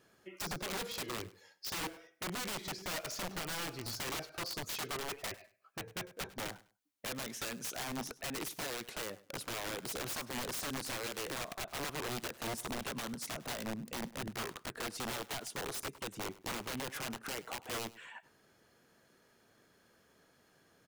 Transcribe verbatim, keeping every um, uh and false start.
doesn't put enough sugar in. So it really is just a, a simple analogy to say, let's put some sugar in a cake. Yeah, it makes sense, and and it's very clear as well. It was, it was something that as soon as I read it, I, I love it when you get things, when you get moments like that in, in, in book, because you know that's what will stick with you. You know, when you're trying to create copy,